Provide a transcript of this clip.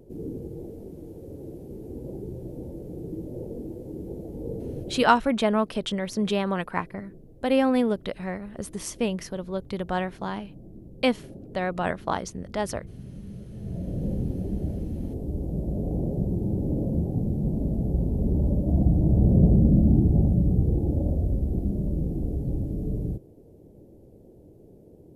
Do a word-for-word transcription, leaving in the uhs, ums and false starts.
She offered General Kitchener some jam on a cracker, but he only looked at her as the Sphinx would have looked at a butterfly, if there are butterflies in the desert.